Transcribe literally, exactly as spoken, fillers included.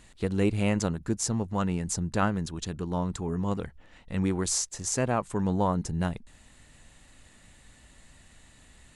He had laid hands on a good sum of money and some diamonds which had belonged to her mother, and we were to set out for Milan tonight.